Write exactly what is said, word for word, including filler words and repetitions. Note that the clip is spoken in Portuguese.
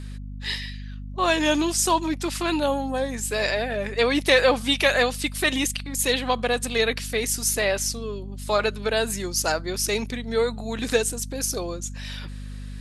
Olha, eu não sou muito fã, não, mas é, é, eu entendo, eu vi que- eu fico feliz que seja uma brasileira que fez sucesso fora do Brasil, sabe? Eu sempre me orgulho dessas pessoas.